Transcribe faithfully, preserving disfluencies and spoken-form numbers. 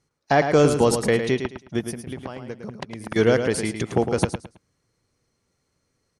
Akers was credited with simplifying the company's bureaucracy to focus